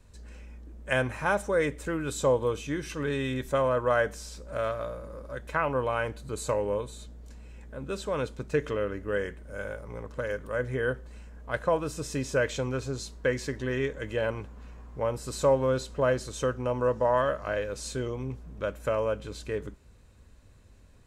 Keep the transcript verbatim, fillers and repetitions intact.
And halfway through the solos, usually fella writes uh, a counter line to the solos. And this one is particularly great. Uh, I'm going to play it right here. I call this the C section. This is basically, again, once the soloist plays a certain number of bar, I assume that fella just gave a